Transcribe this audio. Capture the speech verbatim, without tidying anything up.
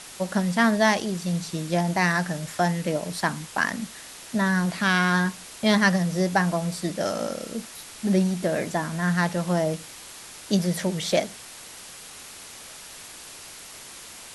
我可能像在疫情期间，大家可能分流上班，那他因为他可能是办公室的 leader 这样，那他就会一直出现。